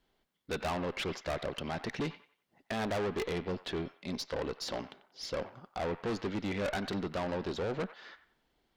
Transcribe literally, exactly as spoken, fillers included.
the download should start automatically, and I will be able to install it soon. So I will pause the video here until the download is over,